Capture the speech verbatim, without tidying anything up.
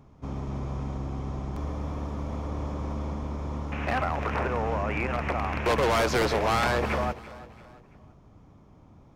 And Albertville, uh, Unit, uh, otherwise there's a line.